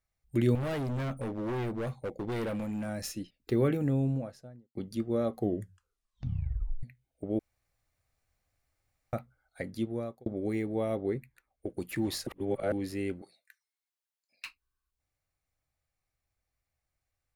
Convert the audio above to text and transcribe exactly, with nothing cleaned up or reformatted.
Buli omu alina obuweebwa okubeera munnansi. Tewali n'omu asaanye kuggyibwako obu aggyibwako obuweebwa bwe okukyusa obw'atuze bwe.